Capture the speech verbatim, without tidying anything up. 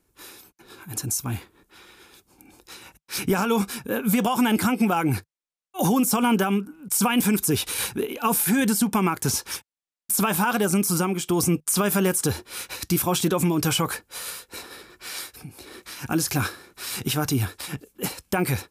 eins eins zwei. Ja, hallo, wir brauchen einen Krankenwagen. Hohenzollern-Damm zweiundfünfzig, auf Höhe des Supermarktes. Zwei Fahrräder sind zusammengestoßen, zwei Verletzte. Die Frau steht offenbar unter Schock. Alles klar, ich warte hier. Danke.